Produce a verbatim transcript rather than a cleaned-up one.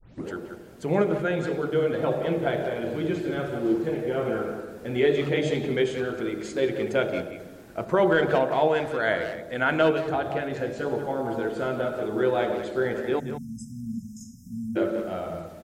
So one of the things that we're doing to help impact that is we just announced with the Lieutenant Governor and the Education Commissioner for the state of Kentucky a program called All In for Ag. And I know that Todd County's had several farmers that have signed up for the Real Ag Experience deal. Uh,